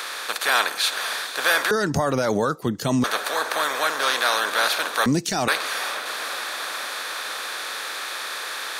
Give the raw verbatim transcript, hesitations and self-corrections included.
of counties. The Van Buren part of that work would come with a four point one million dollars investment from the county